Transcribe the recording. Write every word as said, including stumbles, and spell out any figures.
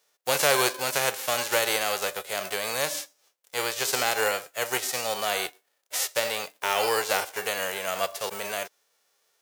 once I was once I had funds ready and I was like, okay, I'm doing this, it was just a matter of every single night spending hours after dinner. You know, I'm up till midnight